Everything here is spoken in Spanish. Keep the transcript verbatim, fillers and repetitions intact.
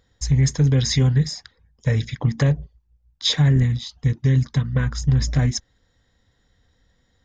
En estas versiones, la dificultad Challenge de Delta Max no está disponible.